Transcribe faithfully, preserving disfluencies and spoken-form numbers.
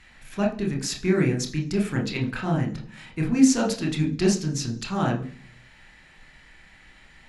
reflective experience be different in kind. If we substitute distance and time,